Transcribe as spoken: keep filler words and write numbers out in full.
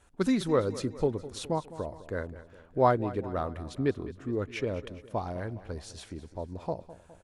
With these words he pulled up the smock-frock, and, winding it around his middle, drew a chair to the fire and placed his feet upon the hob.